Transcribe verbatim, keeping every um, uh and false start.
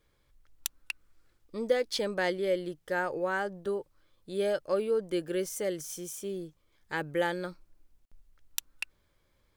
Nda cembaliye lika waldo ye oyo degré celsius ablana.